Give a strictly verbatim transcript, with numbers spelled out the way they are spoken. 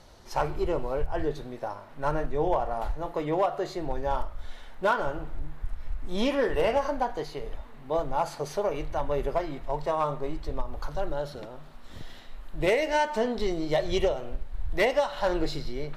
자기 이름을 알려줍니다. 나는 여호와라 해놓고 여호와 뜻이 뭐냐? 나는 일을 내가 한다는 뜻이에요. 뭐 나 스스로 있다 뭐 여러 가지 복잡한 거 있지만 뭐 간단히 말해서 내가 던진 일은 내가 하는 것이지